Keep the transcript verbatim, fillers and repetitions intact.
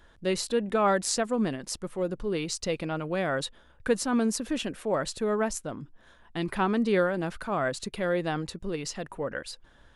They stood guard several minutes before the police, taken unawares, could summon sufficient force to arrest them, and commandeer enough cars to carry them to police headquarters.